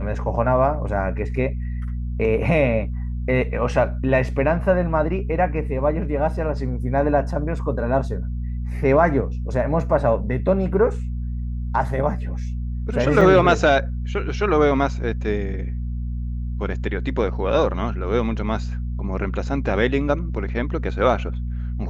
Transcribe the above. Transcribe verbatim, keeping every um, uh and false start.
me descojonaba, o sea, que es que, eh, eh, eh, o sea, la esperanza del Madrid era que Ceballos llegase a la semifinal de la Champions contra el Arsenal. Ceballos, o sea, hemos pasado de Toni Kroos a Ceballos. Pero o sea, yo lo veo más, a, yo, yo lo veo más, este, por estereotipo de jugador, ¿no? Lo veo mucho más como reemplazante a Bellingham, por ejemplo, que a Ceballos. Un